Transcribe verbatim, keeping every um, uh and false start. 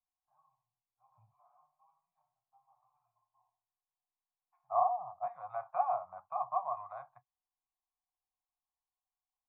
اه ايوه، لعبتها لعبتها طبعا ولعبت.